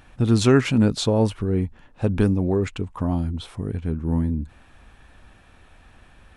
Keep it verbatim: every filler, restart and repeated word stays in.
The desertion at Salisbury had been the worst of crimes, for it had ruined